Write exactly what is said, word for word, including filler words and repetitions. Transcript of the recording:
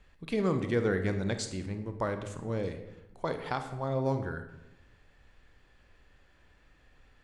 We came home together again the next evening, but by a different way, quite half a mile longer.